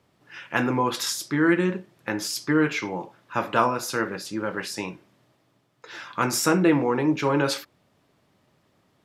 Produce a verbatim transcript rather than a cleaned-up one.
and the most spirited and spiritual Havdalah service you've ever seen. On Sunday morning, join us